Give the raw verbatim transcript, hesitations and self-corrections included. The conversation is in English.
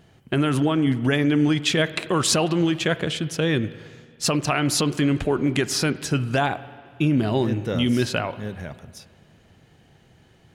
And there's one you randomly check, or seldomly check, I should say, and sometimes something important gets sent to that email and you miss out. It happens.